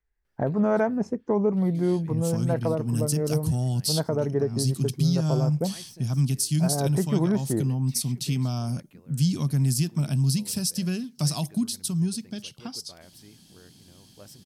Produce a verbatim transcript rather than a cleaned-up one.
Hani, bunu öğrenmesek de olur muydu? Ja, Bunu voll die ne kadar Bildung. Und dann Sept kullanıyorum? Bu ne Akkord kadar oder gerekli Musik und şeklinde falan Bier. filan. Wir haben jetzt jüngst Eee, eine peki Folge Hulusi aufgenommen zum Thema, wie organisiert man ein Musikfestival, was auch gut zum Music Match passt.